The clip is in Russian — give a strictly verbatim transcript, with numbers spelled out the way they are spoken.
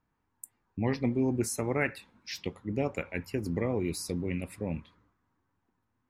Можно было бы соврать, что когда-то отец брал ее с собой на фронт.